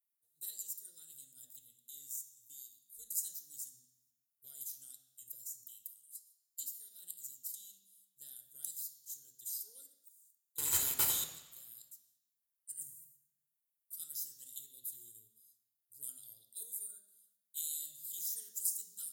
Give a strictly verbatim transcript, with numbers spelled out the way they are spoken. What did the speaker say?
that East Carolina game, in my opinion, is the quintessential reason why you should not invest in Dean Connors. East Carolina is a team that Rice should have destroyed. It is a team that Connors should have been able to run all over, and he should have just did not.